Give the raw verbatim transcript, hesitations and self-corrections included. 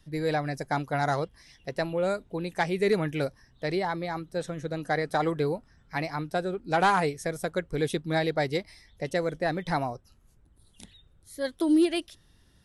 दिवे लावण्याचं काम करणार आहोत। त्याच्यामुळं कोणी काही जरी म्हटलं तरी आम्ही आमचं संशोधन कार्य चालू ठेवू आणि आमचा जो लढा आहे सरसकट फेलोशिप मिळाली पाहिजे त्याच्यावरती आम्ही ठाम आहोत। सर तुम्ही देखील